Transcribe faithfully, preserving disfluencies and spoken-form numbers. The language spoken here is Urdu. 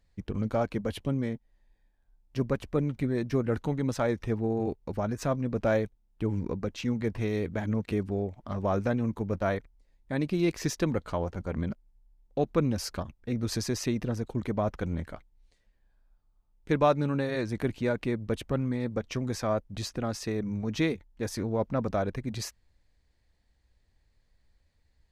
تو انہوں نے کہا کہ بچپن میں جو بچپن کے جو لڑکوں کے مسائل تھے وہ والد صاحب نے بتائے، جو بچیوں کے تھے بہنوں کے وہ والدہ نے ان کو بتائے، یعنی کہ یہ ایک سسٹم رکھا ہوا تھا گھر میں نا، اوپننس کا، ایک دوسرے سے صحیح طرح سے کھل کے بات کرنے کا۔ پھر بعد میں انہوں نے ذکر کیا کہ بچپن میں بچوں کے ساتھ جس طرح سے مجھے، جیسے وہ اپنا بتا رہے تھے کہ جس